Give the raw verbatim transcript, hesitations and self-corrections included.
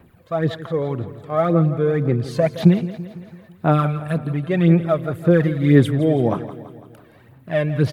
a place called Eilenberg in Saxony um, at the beginning of the Thirty Years' War. And the